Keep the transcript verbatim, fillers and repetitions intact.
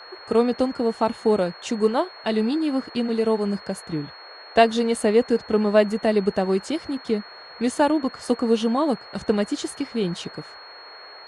кроме тонкого фарфора, чугуна, алюминиевых и эмалированных кастрюль. Также не советуют промывать детали бытовой техники, мясорубок, соковыжималок, автоматических венчиков.